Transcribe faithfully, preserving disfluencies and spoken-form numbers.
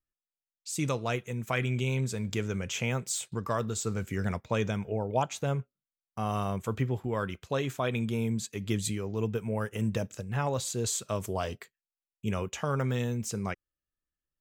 see the light in fighting games and give them a chance, regardless of if you're going to play them or watch them. Um, for people who already play fighting games, it gives you a little bit more in-depth analysis of like, you know, tournaments and like